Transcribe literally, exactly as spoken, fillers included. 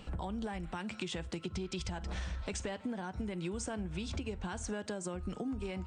Online-Bankgeschäfte getätigt hat. Experten raten den Usern, wichtige Passwörter sollten umgehend